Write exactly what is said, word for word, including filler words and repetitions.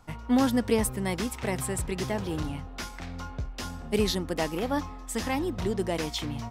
Можно приостановить процесс приготовления. Режим подогрева сохранит блюда горячими.